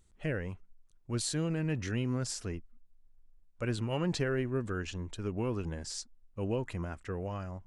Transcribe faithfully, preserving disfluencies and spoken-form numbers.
Harry was soon in a dreamless sleep, but his momentary reversion to the wilderness awoke him after a while.